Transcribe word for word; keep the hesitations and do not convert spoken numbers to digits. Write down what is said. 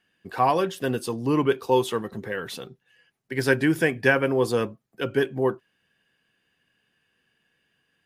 in college, then it's a little bit closer of a comparison. Because I do think Devin was a, a bit more